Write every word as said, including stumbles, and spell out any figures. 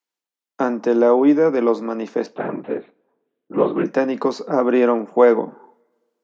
Ante la huida de los manifestantes, los británicos abrieron fuego.